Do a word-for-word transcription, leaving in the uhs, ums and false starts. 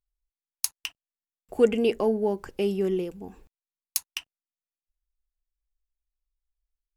Kudni owuok ei olemo